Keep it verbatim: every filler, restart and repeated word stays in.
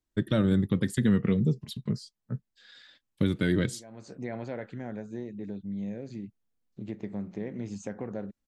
Eh, Claro, en el contexto que me preguntas, por supuesto. Por eso te digo eso. Digamos, digamos ahora que me hablas de, de los miedos y, y que te conté, me hiciste acordar